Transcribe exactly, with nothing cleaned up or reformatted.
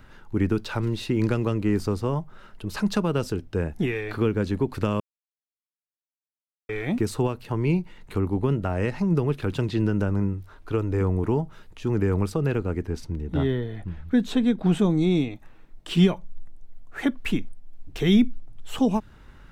우리도 잠시 인간관계에 있어서 좀 상처받았을 때 예. 그걸 가지고 그다음 소확혐이 결국은 나의 행동을 결정짓는다는 그런 내용으로 쭉 내용을 써내려가게 됐습니다. 예. 음. 그 책의 구성이 기억, 회피, 개입, 소확